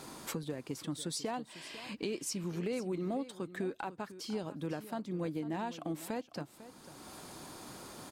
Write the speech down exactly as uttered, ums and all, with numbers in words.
pose de la question sociale. Et si vous voulez, où il montre qu'à partir de la fin du Moyen-Âge, en fait,